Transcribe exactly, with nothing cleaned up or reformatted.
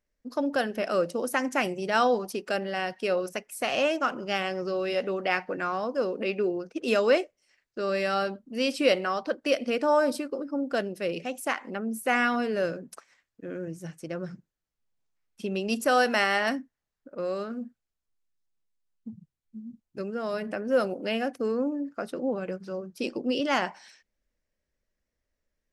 Cũng không cần phải ở chỗ sang chảnh gì đâu, chỉ cần là kiểu sạch sẽ gọn gàng, rồi đồ đạc của nó kiểu đầy đủ thiết yếu ấy, rồi ờ, di chuyển nó thuận tiện thế thôi, chứ cũng không cần phải khách sạn năm sao hay là ừ, dạ gì đâu mà, thì mình đi chơi mà. Ừ, đúng rồi, tắm rửa ngủ nghe các thứ, có chỗ ngủ là được rồi, chị cũng nghĩ là